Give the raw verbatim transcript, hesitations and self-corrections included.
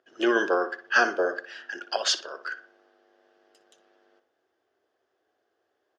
Nuremberg, Hamburg, and Augsburg.